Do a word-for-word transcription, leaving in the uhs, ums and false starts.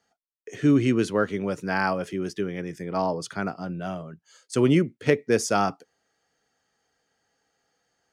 who he was working with now, if he was doing anything at all, was kind of unknown. So when you pick this up,